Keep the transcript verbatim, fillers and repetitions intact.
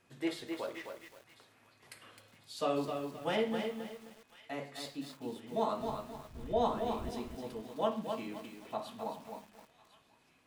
this equation. So when x equals one, y is equal to one cubed plus one.